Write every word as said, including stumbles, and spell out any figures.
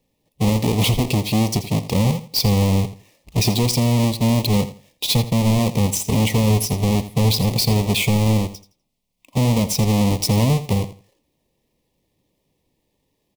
and get really confused if you don't. So I suggest anyone who's new to it to check that out. That's the intro. It's the very first episode of the show. It's only about seven minutes long, but